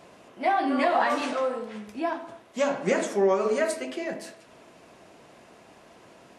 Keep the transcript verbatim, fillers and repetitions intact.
No, no, no I mean oil. Yeah. Yeah, yes, for oil, yes, they can't.